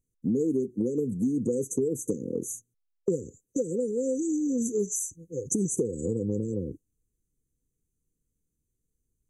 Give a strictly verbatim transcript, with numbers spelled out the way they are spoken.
made it one of the best hairstyles. Yeah, yeah, it's, it's too fair. I mean, I don't.